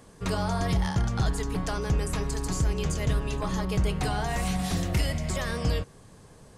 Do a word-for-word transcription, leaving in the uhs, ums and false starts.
거야. 어차피 떠나면 상처 투성이 채로 미워하게 될걸. 끝장을